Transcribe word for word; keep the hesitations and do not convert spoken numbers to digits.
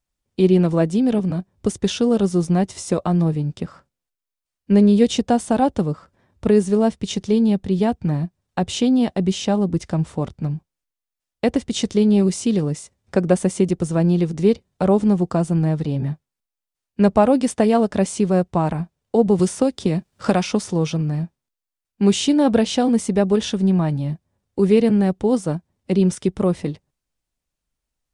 Ирина Владимировна поспешила разузнать все о новеньких. На нее чета Саратовых произвела впечатление приятное, общение обещало быть комфортным. Это впечатление усилилось, когда соседи позвонили в дверь ровно в указанное время. На пороге стояла красивая пара, оба высокие, хорошо сложенные. Мужчина обращал на себя больше внимания, уверенная поза, римский профиль.